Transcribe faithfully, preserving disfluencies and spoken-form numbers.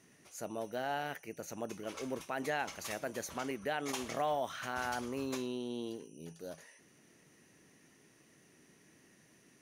Semoga kita semua diberikan umur panjang, kesehatan jasmani dan rohani gitu.